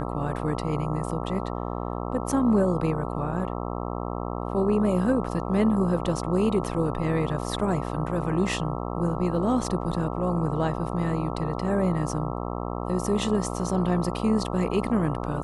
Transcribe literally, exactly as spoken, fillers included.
required for attaining this object, but some will be required. For we may hope that men who have just waded through a period of strife and revolution will be the last to put up long with a life of mere utilitarianism, though socialists are sometimes accused by ignorant persons